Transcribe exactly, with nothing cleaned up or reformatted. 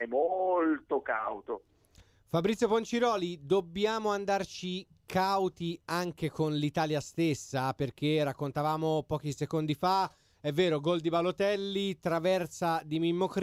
è molto cauto. Fabrizio Ponciroli, dobbiamo andarci cauti anche con l'Italia stessa, perché raccontavamo pochi secondi fa, è vero, gol di Balotelli, traversa di Mimmo